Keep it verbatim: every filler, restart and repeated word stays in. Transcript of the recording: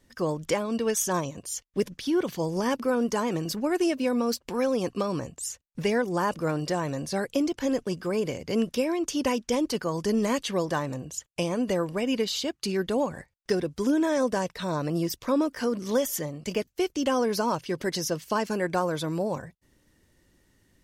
down to a science with beautiful lab-grown diamonds worthy of your most brilliant moments. Their lab-grown diamonds are independently graded and guaranteed identical to natural diamonds, and they're ready to ship to your door. Go to Blue Nile dot com and use promo code LISTEN to get fifty dollars off your purchase of five hundred dollars or more.